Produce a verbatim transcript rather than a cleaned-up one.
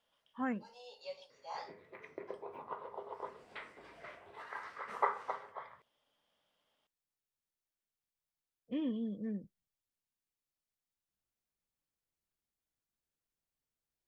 はい。문이 열립니다.うんうんうん。